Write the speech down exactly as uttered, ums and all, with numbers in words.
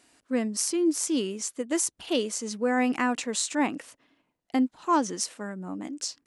Rim soon sees that this pace is wearing out her strength and pauses for a moment.